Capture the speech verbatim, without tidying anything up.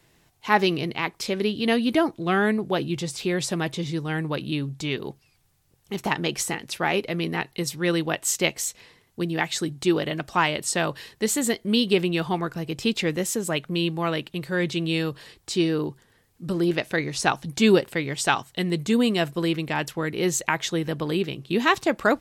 having an activity. You know, you don't learn what you just hear so much as you learn what you do, if that makes sense, right? I mean, that is really what sticks when you actually do it and apply it. So this isn't me giving you homework like a teacher. This is like me more like encouraging you to believe it for yourself, do it for yourself. And the doing of believing God's word is actually the believing. You have to appropriate